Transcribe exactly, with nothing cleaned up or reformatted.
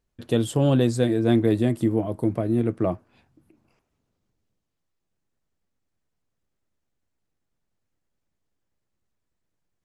Quels sont les in- ingrédients qui vont accompagner le plat?